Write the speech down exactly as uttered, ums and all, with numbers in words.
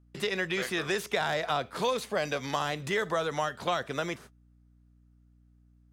To introduce you to this guy, a close friend of mine, dear brother Mark Clark, and let me